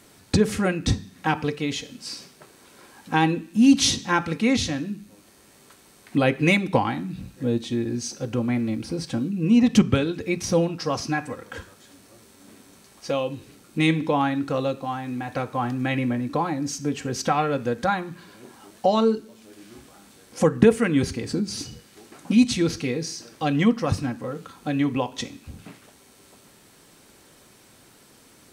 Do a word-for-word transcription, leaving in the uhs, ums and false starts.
different applications. And each application, like Namecoin, which is a domain name system, needed to build its own trust network. So Namecoin, Colorcoin, MetaCoin, many, many coins, which were started at that time, all for different use cases. Each use case, a new trust network, a new blockchain.